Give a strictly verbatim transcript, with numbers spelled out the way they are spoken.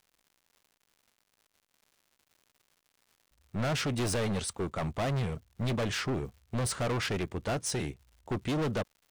Нашу дизайнерскую компанию, небольшую, но с хорошей репутацией, купила до